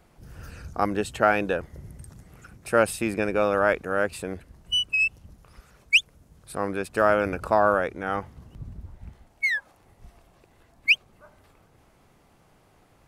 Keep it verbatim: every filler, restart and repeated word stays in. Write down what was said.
I'm just trying to trust he's going to go the right direction. So I'm just driving the car right now.